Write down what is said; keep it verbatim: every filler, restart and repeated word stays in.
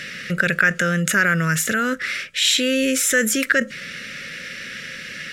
încărcată în țara noastră și să zic că